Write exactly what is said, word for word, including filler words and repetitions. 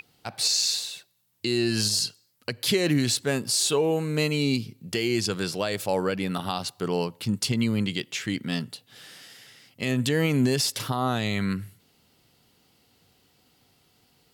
Apps is a kid who spent so many days of his life already in the hospital, continuing to get treatment. And during this time,